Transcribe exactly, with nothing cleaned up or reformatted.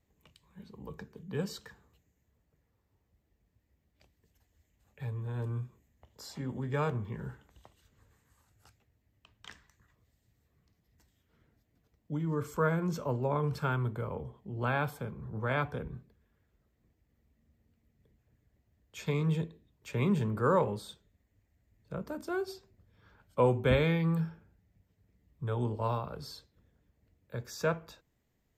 Here's a look at the disc. And then let's see what we got in here. We were friends a long time ago, laughing, rapping, changing, changing girls. Is that what that says? Obeying no laws, except